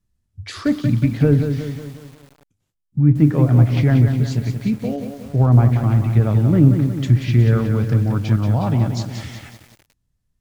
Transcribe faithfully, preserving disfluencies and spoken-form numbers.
tricky because we think, oh, am I sharing with specific people, or am I trying to get a link to share with a more general audience?